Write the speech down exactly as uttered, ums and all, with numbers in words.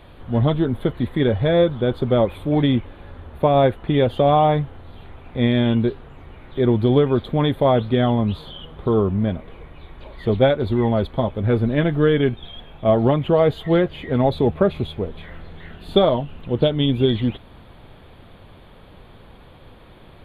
one hundred fifty feet ahead, that's about forty-five P S I, and it'll deliver twenty-five gallons per minute. So that is a real nice pump. It has an integrated uh, run dry switch and also a pressure switch. So what that means is you